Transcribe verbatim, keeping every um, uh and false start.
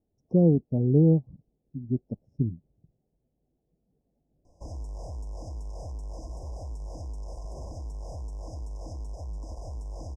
Kavet al levr get ar film.